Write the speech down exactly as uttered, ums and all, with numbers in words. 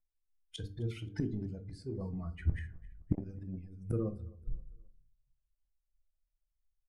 Przez pierwszy tydzień zapisywał Maciuś, ile dni jest w drodze.